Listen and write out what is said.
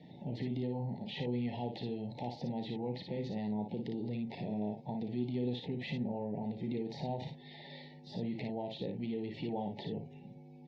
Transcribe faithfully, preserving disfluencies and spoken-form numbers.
a video showing you how to customize your workspace, and I'll put the link uh, on the video description or on the video itself, so you can watch that video if you want to.